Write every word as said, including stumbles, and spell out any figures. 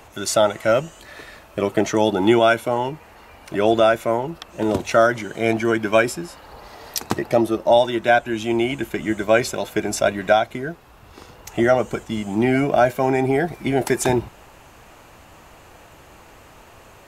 for the Sonic Hub. It'll control the new iPhone, the old iPhone, and it'll charge your Android devices. It comes with all the adapters you need to fit your device. That'll fit inside your dock here. Here I'm going to put the new iPhone in here. It even fits in